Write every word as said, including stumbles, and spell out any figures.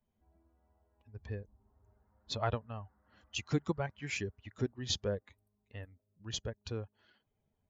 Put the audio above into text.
in the pit. So I don't know. But you could go back to your ship. You could respec and respec to